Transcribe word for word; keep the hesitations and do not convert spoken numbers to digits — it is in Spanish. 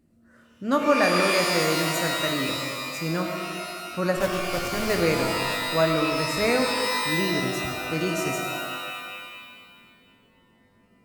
No por la gloria que de mí saltaría, sino por la satisfacción de ver, cual los deseos, libres, felices,